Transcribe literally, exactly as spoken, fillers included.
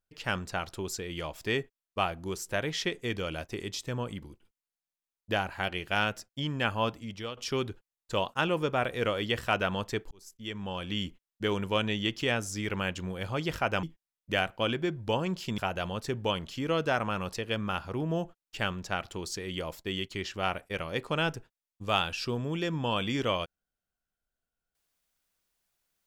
کمتر توسعه یافته و گسترش عدالت اجتماعی بود. در حقیقت این نهاد ایجاد شد تا علاوه بر ارائه خدمات پستی مالی به عنوان یکی از زیرمجموعه‌های خدماتی، در قالب بانکی خدمات بانکی را در مناطق محروم و کمتر توسعه یافته کشور ارائه کند و شمول مالی را